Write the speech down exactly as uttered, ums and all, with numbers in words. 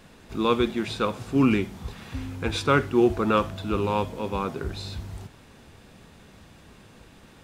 Love it yourself fully and start to open up to the love of others.